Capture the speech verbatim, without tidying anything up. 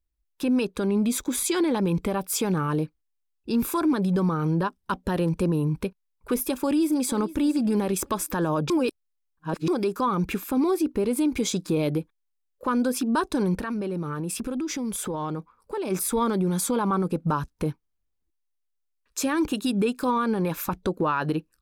che mettono in discussione la mente razionale. In forma di domanda, apparentemente, questi aforismi sono privi di una risposta logica. Uno dei koan più famosi, per esempio, ci chiede: quando si battono entrambe le mani si produce un suono. Qual è il suono di una sola mano che batte? C'è anche chi dei koan ne ha fatto quadri,